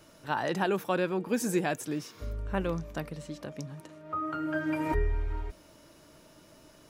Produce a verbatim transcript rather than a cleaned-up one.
Alt. Hallo Frau Devaux, grüße Sie herzlich. Hallo, danke, dass ich da bin heute.